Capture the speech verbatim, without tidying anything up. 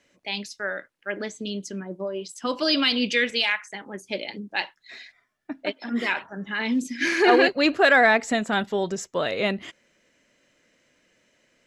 Thanks for, for listening to my voice. Hopefully my New Jersey accent was hidden, but it comes out sometimes. oh, we, we put our accents on full display. And